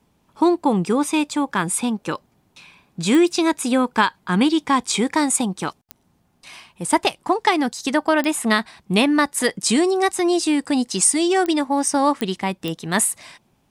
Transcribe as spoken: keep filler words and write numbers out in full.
香港行政長官選挙、じゅういちがつようかアメリカ中間選挙。さて、今回の聞きどころですが、年末じゅうにがつにじゅうくにち水曜日の放送を振り返っていきます。